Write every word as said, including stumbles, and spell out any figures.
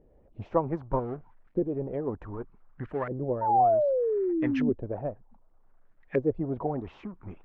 He strung his bow, fitted an arrow to it before I knew where I was, and drew it to the head, as if he was going to shoot me.